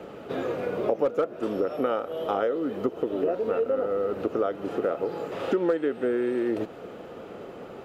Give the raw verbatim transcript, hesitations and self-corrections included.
अपरचार दुर्घटना आयो, दुःखको घटना, दुःख लाग्दो कुरा हो। त्यो मैले